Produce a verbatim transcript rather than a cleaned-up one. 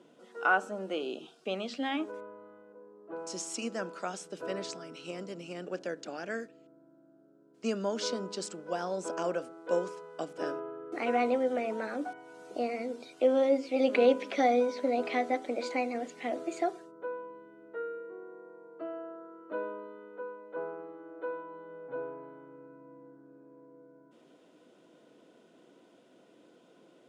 us in the finish line. To see them cross the finish line hand in hand with their daughter, the emotion just wells out of both of them. I ran it with my mom, and it was really great because when I crossed that finish line, I was proud of myself.